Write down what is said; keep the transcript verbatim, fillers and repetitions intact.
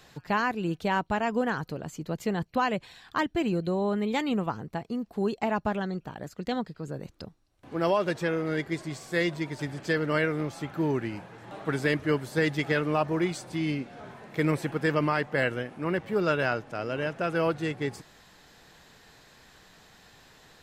Carli, che ha paragonato la situazione attuale al periodo negli anni novanta in cui era parlamentare. Ascoltiamo che cosa ha detto. Una volta c'erano questi seggi che si dicevano erano sicuri, per esempio seggi che erano laburisti che non si poteva mai perdere. Non è più la realtà, la realtà di oggi è che